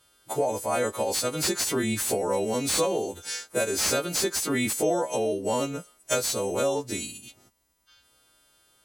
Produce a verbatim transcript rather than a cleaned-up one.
Qualify or call seven six three, four oh one, SOLD. That is seven six three, four oh one, S O L D.